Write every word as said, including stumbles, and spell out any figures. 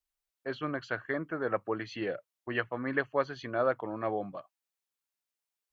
Es un ex agente de la policía, cuya familia fue asesinada con una bomba.